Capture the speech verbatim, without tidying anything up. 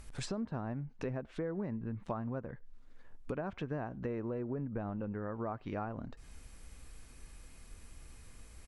For some time they had fair wind and fine weather, but after that they lay windbound under a rocky island.